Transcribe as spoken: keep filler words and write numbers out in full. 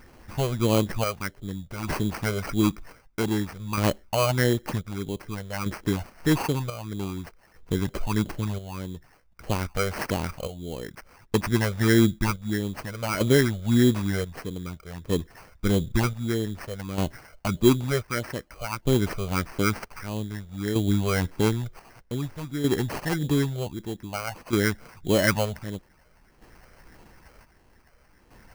Before we go on to our recommendations for this week, it is my honor to be able to announce the official nominees for the twenty twenty-one Clapper Staff Awards. It's been a very big year in cinema, a very weird year in cinema, granted, but a big year in cinema, a big year for us at Clapper. This was our first calendar year we were a thing, and we figured instead of doing what we did last year, where everyone kind of